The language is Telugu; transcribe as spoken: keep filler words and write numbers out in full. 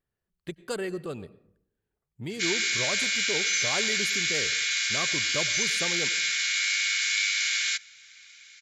తిక్క రేగుతోంది! మీరు ప్రాజెక్టుతో కాళ్ళీడుస్తుంటే నాకు డబ్బు, సమయం